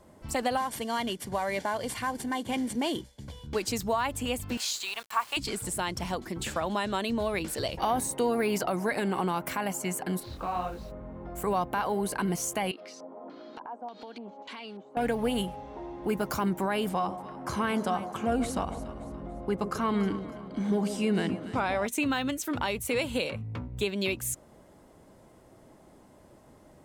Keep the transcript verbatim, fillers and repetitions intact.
So the last thing I need to worry about is how to make ends meet. Which is why T S B's student package is designed to help control my money more easily. Our stories are written on our calluses and scars, through our battles and mistakes. But as our bodies change, so do we. We become braver, kinder, closer. We become more human. Priority moments from O two are here, giving you ex-